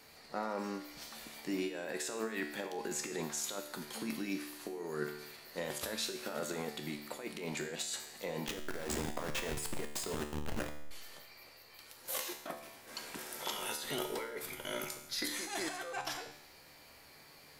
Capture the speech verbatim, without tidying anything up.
Um, the uh, accelerator pedal is getting stuck completely forward, and it's actually causing it to be quite dangerous and jeopardizing our chance to get silver tonight. Oh, that's gonna work, man.